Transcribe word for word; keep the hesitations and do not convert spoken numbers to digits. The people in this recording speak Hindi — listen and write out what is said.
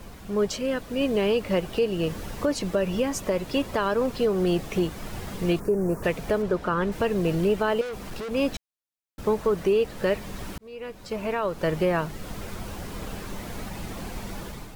मुझे अपने नए घर के लिए कुछ बढ़िया स्तर की तारों की उम्मीद थी, लेकिन निकटतम दुकान पर मिलने वाले गिने चुने को देखकर मेरा चेहरा उतर गया।